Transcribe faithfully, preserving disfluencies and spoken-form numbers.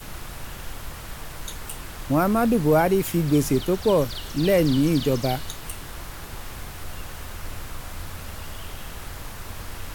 Muhammadu Buhari fi gbèsè tó pọ̀ lẹ̀ ní ìjọba.